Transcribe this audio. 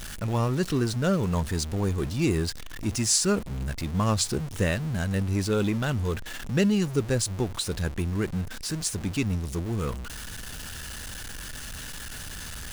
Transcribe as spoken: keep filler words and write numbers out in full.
and while little is known of his boyhood years, it is certain that he'd mastered, then and in his early manhood, many of the best books that had been written since the beginning of the world.